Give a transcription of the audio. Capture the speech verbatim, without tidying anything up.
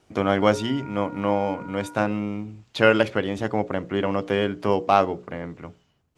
o algo así, no, no, no es tan chévere la experiencia como por ejemplo ir a un hotel todo pago, por ejemplo.